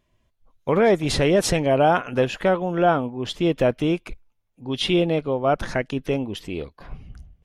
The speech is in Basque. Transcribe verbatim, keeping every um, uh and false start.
Horregatik saiatzen gara dauzkagun lan guztietatik gutxieneko bat jakiten guztiok.